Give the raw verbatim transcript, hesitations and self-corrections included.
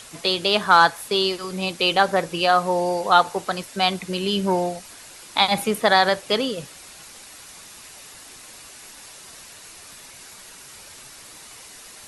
टेढ़े हाथ से उन्हें टेढ़ा कर दिया हो, आपको पनिशमेंट मिली हो, ऐसी शरारत करी है?